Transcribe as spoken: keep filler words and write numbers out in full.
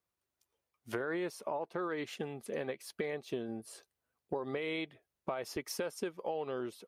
Various alterations and expansions were made by successive owners